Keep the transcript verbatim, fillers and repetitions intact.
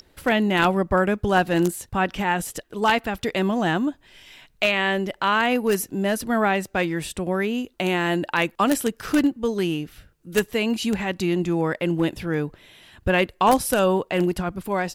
Friend now, Roberta Blevins' podcast, Life After M L M. And I was mesmerized by your story. And I honestly couldn't believe the things you had to endure and went through. But I also, and we talked before I